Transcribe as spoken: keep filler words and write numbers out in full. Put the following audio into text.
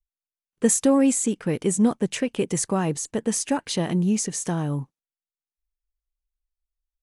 The story's secret is not the trick it describes but the structure and use of style.